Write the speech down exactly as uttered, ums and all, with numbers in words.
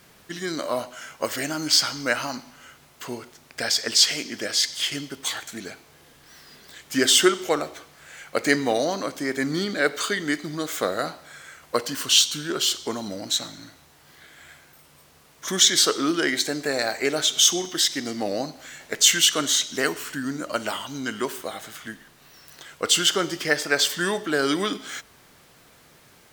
og, og vennerne sammen med ham på deres altan i deres kæmpe pragtvilla. De er sølvbryllup, og det er morgen, og det er den niende april nitten fyrre, og de forstyrres under morgensangen. Pludselig så ødelægges den der ellers solbeskinnede morgen af tyskernes lavtflyvende og larmende luftwaffefly. Og tyskerne de kaster deres flyveblade ud